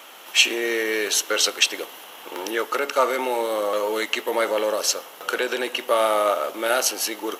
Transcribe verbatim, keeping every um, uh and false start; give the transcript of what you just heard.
și sper să câștigăm. Eu cred că avem o, o echipă mai valoroasă. Cred în echipa mea, sunt sigur